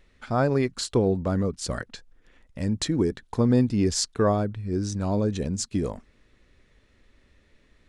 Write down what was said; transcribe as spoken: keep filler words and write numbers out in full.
highly extolled by Mozart, and to it Clementi ascribed his knowledge and skill.